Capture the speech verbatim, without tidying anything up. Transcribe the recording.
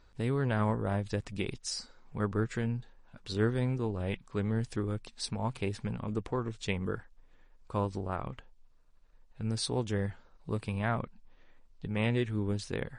They were now arrived at the gates, where Bertrand, observing the light glimmer through a small casement of the portal chamber, called aloud, and the soldier, looking out, demanded who was there.